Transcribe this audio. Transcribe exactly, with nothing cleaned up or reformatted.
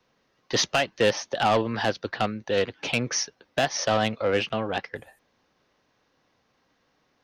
Despite this, the album has become The Kinks' best-selling original record.